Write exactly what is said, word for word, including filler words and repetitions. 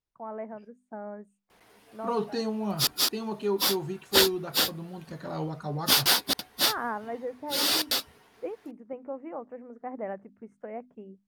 com Alejandro Sanz. Pronto, tem uma, tem uma que, eu, que eu vi que foi o da Copa do Mundo, que é aquela Waka Waka. Ah, mas esse aí... Enfim, tu tem que ouvir outras músicas dela, tipo Estou Aqui.